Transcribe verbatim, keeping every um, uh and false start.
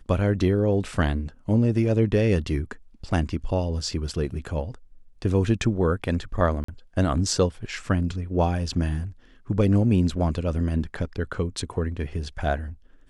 but our dear old friend, only the other day a duke, Planty Pall as he was lately called, devoted to work and to Parliament, an unselfish, friendly, wise man, who by no means wanted other men to cut their coats according to his pattern,